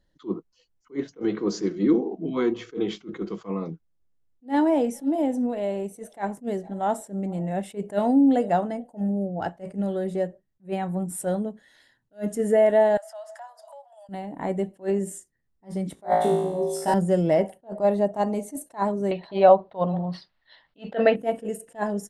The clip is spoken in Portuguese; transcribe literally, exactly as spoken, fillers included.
Tudo. Foi isso também que você viu ou é diferente do que eu tô falando? Não, é isso mesmo, é esses carros mesmo. Nossa, menina, eu achei tão legal, né, como a tecnologia vem avançando. Antes era só os carros comuns, né? Aí depois a gente partiu os carros elétricos, agora já tá nesses carros aí que é autônomos. E também tem aqueles carros